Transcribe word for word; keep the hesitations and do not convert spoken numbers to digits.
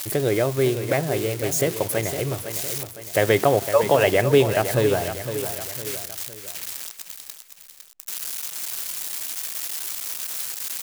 Cái người giáo viên bán thời gian thì sếp còn phải nể mà. Tại vì có một số cô là giảng viên người ta thuê về.